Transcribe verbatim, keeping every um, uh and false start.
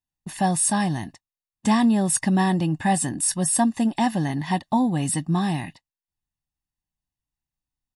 fell silent. Daniel's commanding presence was something Evelyn had always admired.